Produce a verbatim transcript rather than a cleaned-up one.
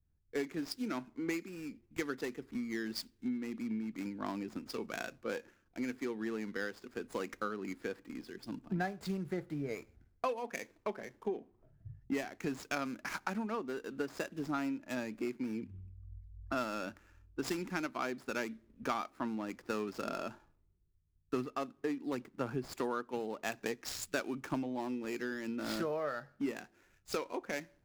Because, you know, maybe give or take a few years, maybe me being wrong isn't so bad, but I'm going to feel really embarrassed if it's like early fifties or something. nineteen fifty-eight. Oh, okay. Okay, cool. Yeah, because, um, I don't know, the the set design uh, gave me uh, the same kind of vibes that I got from, like, those, uh, those uh, like, the historical epics that would come along later in the... Sure. Yeah. So, okay.